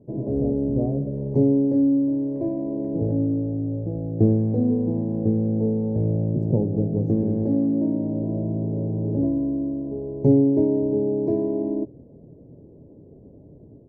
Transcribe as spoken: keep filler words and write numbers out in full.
called Rainwash Blue.